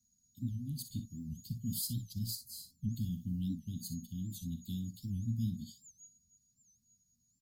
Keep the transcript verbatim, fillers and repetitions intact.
And when these people were a couple of cyclists and gardener around Creighton Town and a girl carrying a baby.